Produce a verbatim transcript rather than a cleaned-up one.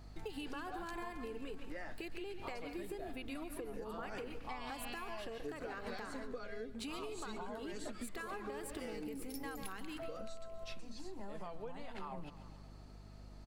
હિબા દ્વારા નિર્મિત કેટલીક ટેલિવિઝન વિડીયો ફિલ્મો માટે હસ્તાક્ષર કર્યા હતા, જેની માલિકી સ્ટારડસ્ટ મેગેઝિનના માલિક